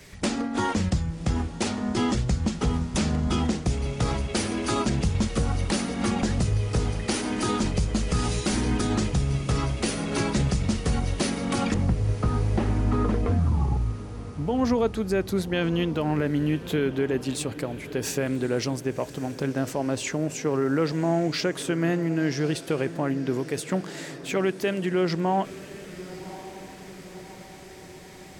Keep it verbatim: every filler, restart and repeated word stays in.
Bonjour à toutes et à tous, bienvenue dans la minute de la D I L sur quarante-huit F M de l'Agence départementale d'information sur le logement où chaque semaine une juriste répond à l'une de vos questions sur le thème du logement.